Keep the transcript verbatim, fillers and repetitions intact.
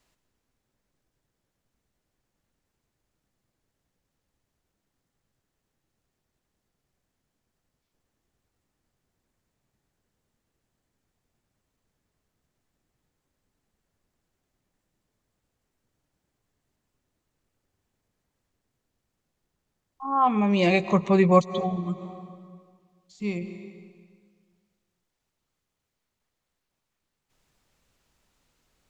Mamma mia, che colpo di fortuna. Sì.